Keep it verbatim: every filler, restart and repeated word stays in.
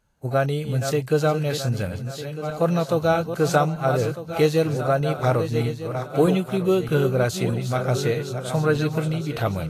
मुगानि मोनसे गोजाम नेरसोनजों कर्नाटकआ गोजाम आरो गेजेर मुगानि भारतनि बयनिख्रुइबो गोहोगोरासिन माखासे साम्राज्यफोरनि बिथामोन।